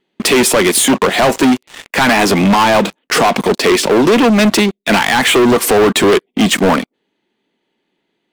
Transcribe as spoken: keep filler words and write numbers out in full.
tastes like it's super healthy, kind of has a mild tropical taste, a little minty, and I actually look forward to it each morning.